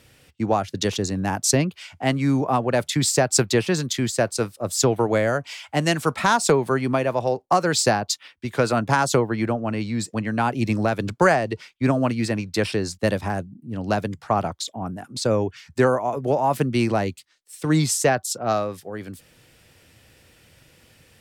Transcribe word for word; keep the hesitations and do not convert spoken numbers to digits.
You wash the dishes in that sink. And you uh, would have two sets of dishes and two sets of, of silverware. And then for Passover, you might have a whole other set because on Passover, you don't want to use, when you're not eating leavened bread, you don't want to use any dishes that have had, you know, leavened products on them. So there are, will often be like three sets of, or even